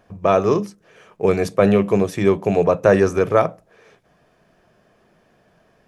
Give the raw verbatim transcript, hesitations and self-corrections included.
battles, o en español conocido como batallas de rap.